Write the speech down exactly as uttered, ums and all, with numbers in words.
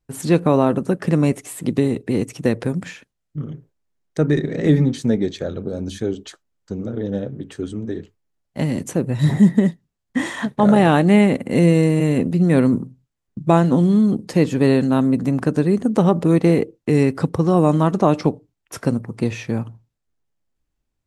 Sıcak havalarda da klima etkisi gibi bir etki de yapıyormuş. Hı. Tabii evin içinde geçerli bu, yani dışarı çıktığında yine bir çözüm değil. E, tabii. Ama Yani yani e, bilmiyorum. Ben onun tecrübelerinden bildiğim kadarıyla daha böyle e, kapalı alanlarda daha çok tıkanıklık yaşıyor.